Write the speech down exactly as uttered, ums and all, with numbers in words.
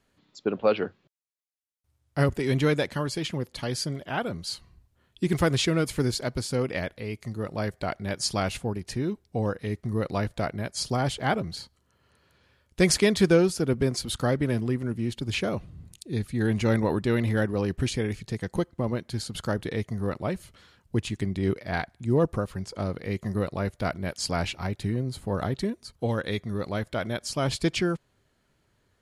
It's been a pleasure. I hope that you enjoyed that conversation with Tyson Adams. You can find the show notes for this episode at acongruentlife.net slash 42 or acongruentlife.net slash Adams. Thanks again to those that have been subscribing and leaving reviews to the show. If you're enjoying what we're doing here, I'd really appreciate it if you take a quick moment to subscribe to A Congruent Life, which you can do at your preference of acongruentlife.net slash iTunes for iTunes or acongruentlife.net slash Stitcher.